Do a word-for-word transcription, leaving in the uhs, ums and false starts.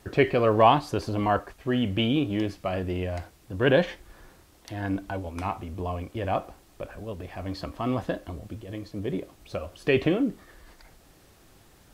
Particular Ross, this is a Mark three B used by the, uh, the British, and I will not be blowing it up, but I will be having some fun with it and we'll be getting some video. So stay tuned.